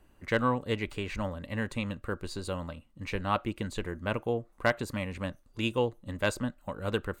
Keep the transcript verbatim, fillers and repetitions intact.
general educational and entertainment purposes only, and should not be considered medical, practice management, legal, investment, or other professional